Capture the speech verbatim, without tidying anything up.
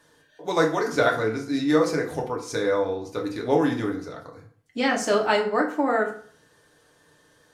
Well, like what exactly? You always said corporate sales, W T O. What were you doing exactly? Yeah, so I worked for